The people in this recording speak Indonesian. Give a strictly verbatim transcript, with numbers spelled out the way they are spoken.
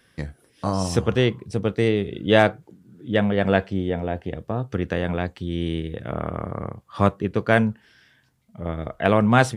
Yeah. Oh. Seperti seperti ya yang yang lagi yang lagi apa berita yang lagi uh, hot itu kan uh, Elon Musk